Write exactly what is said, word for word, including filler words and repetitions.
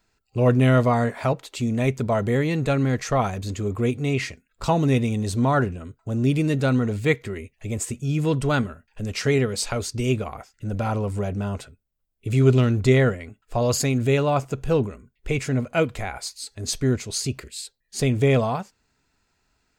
Lord Nerevar helped to unite the barbarian Dunmer tribes into a great nation, culminating in his martyrdom when leading the Dunmer to victory against the evil Dwemer and the traitorous House Dagoth in the Battle of Red Mountain. If you would learn daring, follow Saint Veloth the Pilgrim, patron of outcasts and spiritual seekers. Saint Veloth